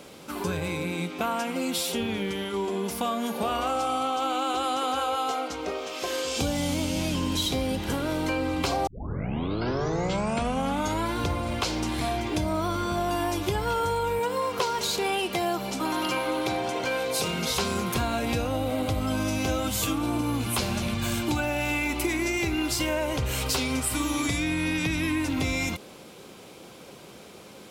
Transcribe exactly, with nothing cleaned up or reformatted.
会百世无芳华，为谁彷徨？我又如果谁的话，今生他悠悠数载，未听见倾诉于你。